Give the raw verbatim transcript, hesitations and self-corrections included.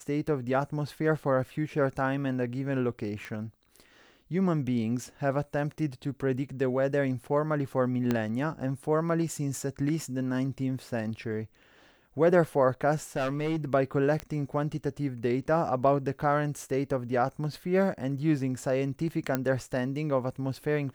state of the atmosphere for a future time and a given location. Human beings have attempted to predict the weather informally for millennia and formally since at least the nineteenth century. Weather forecasts are made by collecting quantitative data about the current state of the atmosphere and using scientific understanding of atmospheric